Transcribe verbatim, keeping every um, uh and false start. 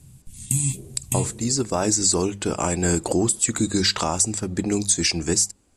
Auf diese Weise sollte eine großzügige Straßenverbindung zwischen West